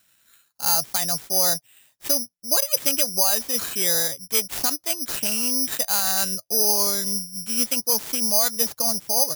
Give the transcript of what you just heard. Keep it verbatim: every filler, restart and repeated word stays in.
uh, Final Four. So what do you think it was this year? Did something change, um, or do you think we'll see more of this going forward?